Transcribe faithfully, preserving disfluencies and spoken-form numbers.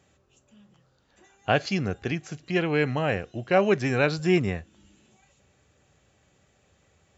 афина тридцать первое мая у кого день рождения